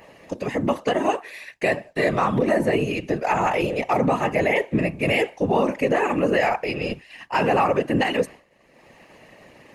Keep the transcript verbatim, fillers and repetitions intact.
كنت بحب اختارها. كانت معموله زي بتبقى يعني اربع عجلات من الجناب كبار كده، عامله زي يعني عجله عربيه النقل بس